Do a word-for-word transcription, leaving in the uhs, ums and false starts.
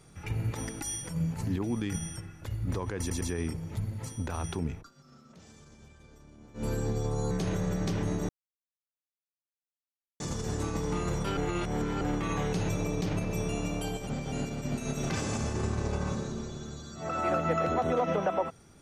Ljudi, događaji, datumi.